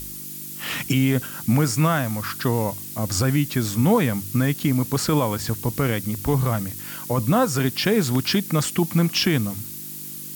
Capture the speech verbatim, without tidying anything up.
І ми знаємо, що в завіті з Ноєм, на який ми посилалися в попередній програмі, одна з речей звучить наступним чином.